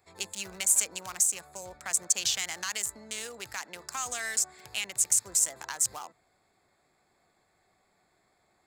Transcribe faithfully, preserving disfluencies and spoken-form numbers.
if you missed it and you want to see a full presentation. And that is new. We've got new colors, and it's exclusive as well.